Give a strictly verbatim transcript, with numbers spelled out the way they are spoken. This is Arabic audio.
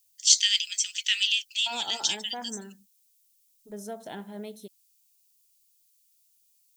تشتغلي، ما انت ممكن تعملي اتنين اه ولا انت اه انا شايفة ان ده صح؟ فاهمة. بالظبط انا فاهماكي.